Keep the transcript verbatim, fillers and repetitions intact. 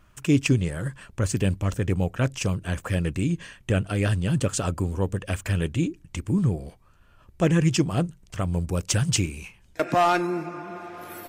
K. Junior, Presiden Partai Demokrat John F. Kennedy dan ayahnya Jaksa Agung Robert F. Kennedy dibunuh. Pada hari Jumat, Trump membuat janji. Depan